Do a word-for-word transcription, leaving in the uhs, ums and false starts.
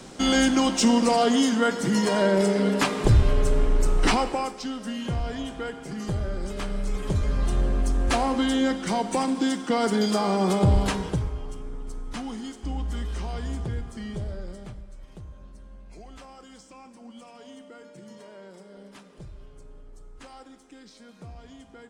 ਨੂੰ ਚੁਰਾਈ ਬੈਠੀ ਐ ਖਾਬਾਂ ਚ ਵੀ ਆਈ ਬੈਠੀ ਐ ਆਵੇਂ ਅੱਖਾਂ ਬੰਦ ਕਰ ਲਾ ਤੂੰ ਹੀ ਤੂੰ ਦਿਖਾਈ ਦੇਤੀ ਐ ਹੁਲਾਰੀ ਸਾਨੂੰ ਲਾਈ ਬੈਠੀ ਐ ਕਰਕੇ ਸ਼ਦਾਈ ਬੈਠੀ